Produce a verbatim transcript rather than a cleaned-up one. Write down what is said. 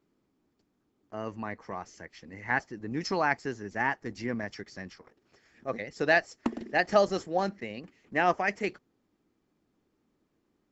of my cross section. It has to, the neutral axis is at the geometric centroid. Okay, so that's that tells us one thing. Now if I take